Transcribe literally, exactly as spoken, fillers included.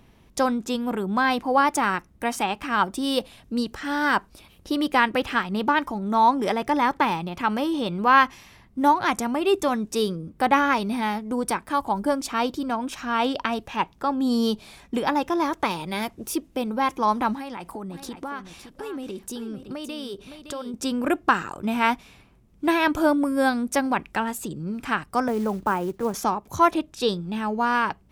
จนจริงหรือไม่เพราะว่าจากกระแสข่าวที่มีภาพที่มีการไปถ่ายในบ้านของน้องหรืออะไรก็แล้วแต่เนี่ยทำให้เห็นว่าน้องอาจจะไม่ได้จนจริงก็ได้นะคะดูจากข้าวของเครื่องใช้ที่น้องใช้ iPad ก็มีหรืออะไรก็แล้วแต่นะที่เป็นแวดล้อมทำให้หลายคนเนี่ยคิดว่าไม่ได้จริงไม่ได้จนจริงหรือเปล่านะคะนายอำเภอเมืองจังหวัดกาฬสินธุ์ค่ะก็เลยลงไปตรวจสอบข้อเท็จจริงนะคะว่า